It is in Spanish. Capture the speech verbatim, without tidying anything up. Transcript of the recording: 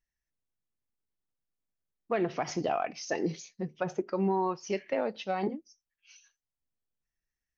Bueno, fue hace ya varios años, fue hace como siete, ocho años.